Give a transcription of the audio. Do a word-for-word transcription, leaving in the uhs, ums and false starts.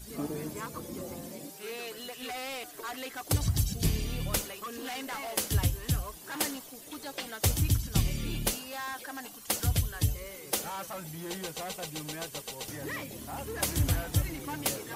Like hakuna online online na offline. Kama ni kukuja kuna topic tunakupigia, kama ni kutudrop kuna sasa ndio hiyo sasa ndio umeanza kuongea. Sasa